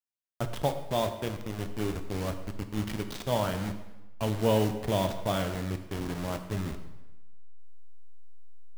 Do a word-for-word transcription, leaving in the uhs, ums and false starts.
a top-class central midfielder for us, because we should have signed a world-class player in midfield, in my opinion.